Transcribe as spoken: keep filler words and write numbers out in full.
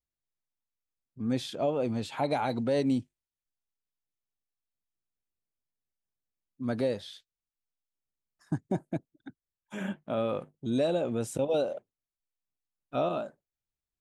مش أو مش حاجة عجباني. ما جاش. اه لا لا، بس هو اه